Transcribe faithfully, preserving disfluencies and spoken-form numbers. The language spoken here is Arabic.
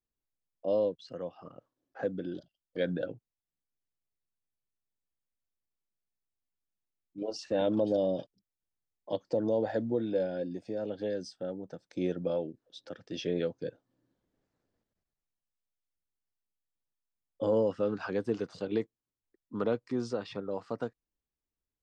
اه بصراحة بحب الحاجات دي أوي. بص يا عم، أنا أكتر نوع بحبه اللي اللي فيه ألغاز، فاهم، وتفكير بقى واستراتيجية وكده. اه فاهم، الحاجات اللي تخليك مركز عشان لو فاتك